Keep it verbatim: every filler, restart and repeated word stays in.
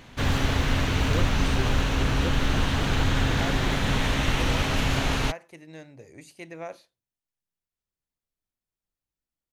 Her kedinin önünde üç kedi var.